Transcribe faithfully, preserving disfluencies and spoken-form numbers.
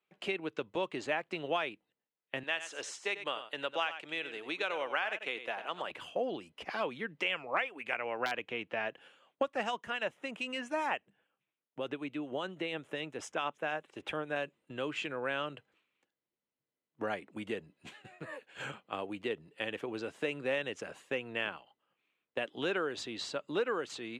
kid with the book is acting white, and that's, that's a stigma, stigma in the, in the black, black community. community. We, we got to eradicate, eradicate that. that. I'm like, holy cow, you're damn right we got to eradicate that. What the hell kind of thinking is that? Well, did we do one damn thing to stop that, to turn that notion around? Right, we didn't. uh, we didn't. And if it was a thing then, it's a thing now. That literacy, literacy